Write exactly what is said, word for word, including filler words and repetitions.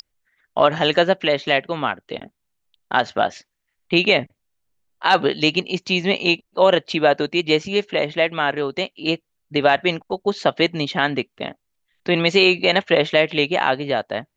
और हल्का सा फ्लैश लाइट को मारते हैं आसपास। ठीक है। अब लेकिन इस चीज में एक और अच्छी बात होती है, जैसे ये फ्लैश लाइट मार रहे होते हैं एक दीवार पे, इनको कुछ सफेद निशान दिखते हैं। तो इनमें से एक है ना फ्लैश लाइट लेके आगे जाता है,